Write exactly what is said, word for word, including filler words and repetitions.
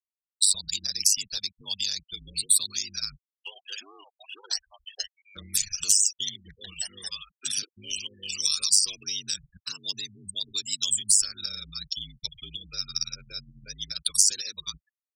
Sandrine Alexis est avec nous en direct. Bonjour Sandrine. Bonjour, bonjour la grande famille. Merci, bonjour. Bonjour, bonjour. Alors Sandrine, un rendez-vous vendredi dans une salle bah, qui porte le nom d'un, d'un, d'un animateur célèbre.